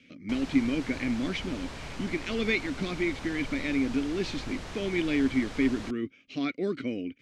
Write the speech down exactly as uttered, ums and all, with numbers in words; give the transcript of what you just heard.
melty mocha, and marshmallow. You can elevate your coffee experience by adding a deliciously foamy layer to your favorite brew, hot or cold.